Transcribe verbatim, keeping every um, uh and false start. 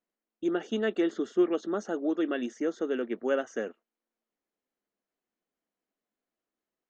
Imagina que el susurro es más agudo y malicioso de lo que pueda ser.